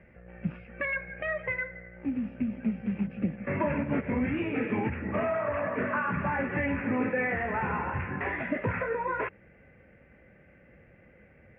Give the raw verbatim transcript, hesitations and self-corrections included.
Foi muito lindo, oh, a paz dentro dela.